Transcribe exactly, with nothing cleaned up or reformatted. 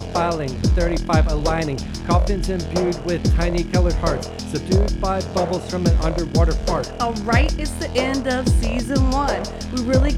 filing, thirty-five aligning, coffins imbued with tiny colored hearts, subdued by bubbles from an underwater fart. Alright, it's the end of season one. We really